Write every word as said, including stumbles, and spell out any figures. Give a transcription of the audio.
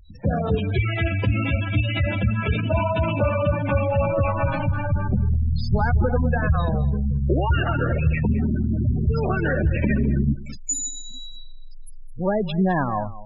Slapping them down. one hundred. two hundred. Pledge now.